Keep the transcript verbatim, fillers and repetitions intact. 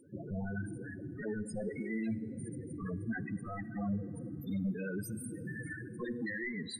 right outside the area, not too far from, and uh, this is Lake Mary. It's